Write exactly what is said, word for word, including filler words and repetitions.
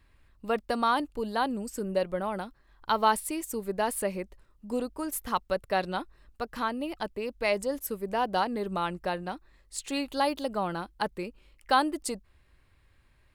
ਵਰਤਮਾਨ ਪੁਲਾਂ ਨੂੰ ਸੁੰਦਰ ਬਣਾਉਣਾ, ਆਵਾਸੀ ਸੁਵਿਧਾ ਸਹਿਤ ਗੁਰੂਕੁਲ ਸਥਾਪਤ ਕਰਨਾ, ਪਖਾਨੇ ਅਤੇ ਪੇਯਜਲ ਸੁਵਿਧਾ ਦਾ ਨਿਰਮਾਣ ਕਰਨਾ, ਸਟਰੀਟ ਲਾਈਟ ਲਗਾਉਣਾ ਅਤੇ ਕੰਧ ਚਿੱਤ